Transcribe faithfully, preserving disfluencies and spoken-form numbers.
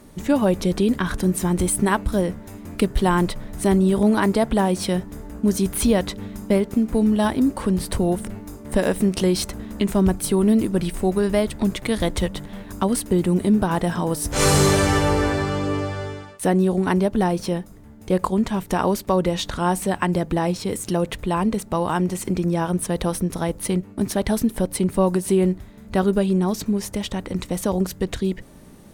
Für heute, den achtundzwanzigsten April. Geplant Sanierung an der Bleiche. Musiziert Weltenbummler im Kunsthof. Veröffentlicht Informationen über die Vogelwelt und gerettet. Ausbildung im Badehaus. Sanierung an der Bleiche. Der grundhafte Ausbau der Straße an der Bleiche ist laut Plan des Bauamtes in den Jahren zweitausenddreizehn und zweitausendvierzehn vorgesehen. Darüber hinaus muss der Stadtentwässerungsbetrieb